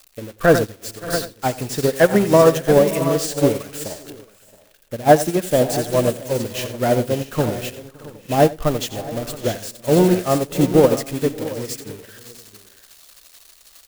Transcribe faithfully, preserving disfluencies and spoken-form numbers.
In the present instance, I consider every large boy in this school at fault. But as the offense is one of omission rather than commission, my punishment must rest only on the two boys convicted of misdemeanor.